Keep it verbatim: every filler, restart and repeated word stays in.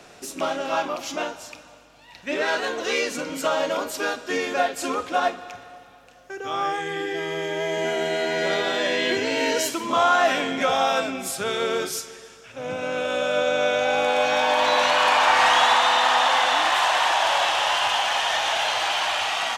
Ist mein Reim auf Schmerz. Wir werden Riesen sein, uns wird die Welt zu klein. Dein ist mein ganzes